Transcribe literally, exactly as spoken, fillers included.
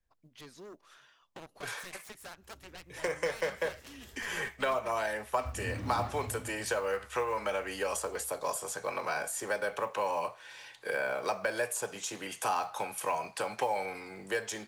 Gesù o qualsiasi santo ti venga in mente. No, no, eh, infatti, ma appunto ti dicevo, è proprio meravigliosa questa cosa, secondo me, si vede proprio eh, la bellezza di civiltà a confronto, è un po' un viaggio